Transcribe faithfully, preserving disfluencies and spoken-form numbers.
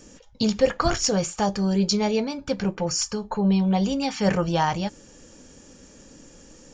Il percorso è stato originariamente proposto come una linea ferroviaria